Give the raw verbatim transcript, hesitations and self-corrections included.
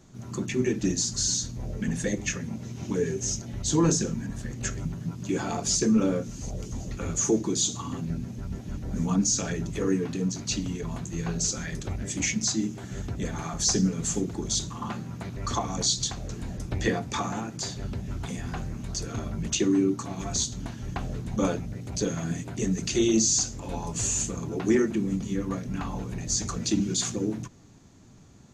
computer disks manufacturing with solar cell manufacturing. You have similar uh, focus on, on the one side areal density, on the other side on efficiency. You have similar focus on cost per part and uh, material cost. But uh, in the case of uh, what we're doing here right now, it is a continuous flow